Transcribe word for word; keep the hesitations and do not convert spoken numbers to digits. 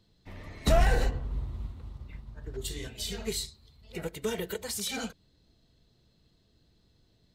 Ada bocil yang di sini, guys. Tiba-tiba ada kertas di sini.